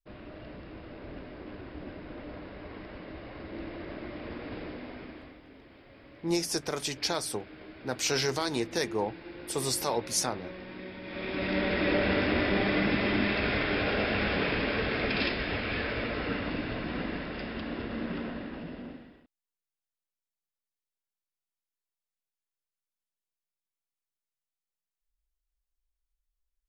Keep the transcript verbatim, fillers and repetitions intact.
Nie chcę tracić czasu na przeżywanie tego, co zostało opisane.